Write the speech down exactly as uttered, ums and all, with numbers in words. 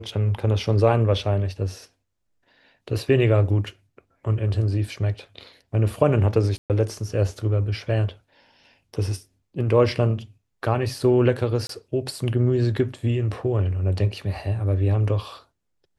dann kann es schon sein, wahrscheinlich, dass das weniger gut und intensiv schmeckt. Meine Freundin hatte sich da letztens erst drüber beschwert, dass es in Deutschland gar nicht so leckeres Obst und Gemüse gibt wie in Polen. Und dann denke ich mir, hä, aber wir haben doch